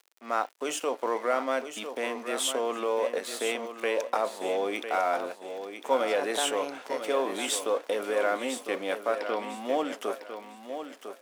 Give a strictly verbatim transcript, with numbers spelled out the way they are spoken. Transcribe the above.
Ma questo programma dipende solo e sempre a voi, al come adesso che ho visto, e veramente mi ha fatto molto molto